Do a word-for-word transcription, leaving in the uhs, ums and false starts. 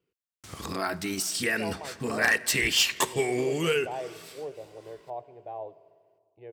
Radieschen, Rettich, Kohl. When they're talking about, you know,